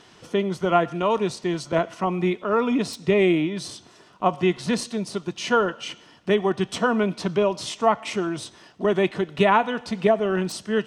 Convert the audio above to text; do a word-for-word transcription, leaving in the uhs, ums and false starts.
things that I've noticed is that from the earliest days of the existence of the church, they were determined to build structures where they could gather together in spiritual